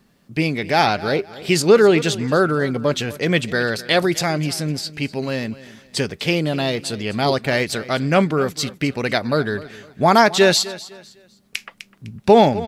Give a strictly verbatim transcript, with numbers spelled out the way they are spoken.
being a god, right? He's literally just murdering a bunch of image bearers every time he sends people in to the Canaanites or the Amalekites or a number of people that got murdered. Why not just, boom,